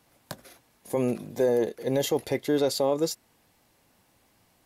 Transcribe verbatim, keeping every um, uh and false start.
from the initial pictures I saw of this,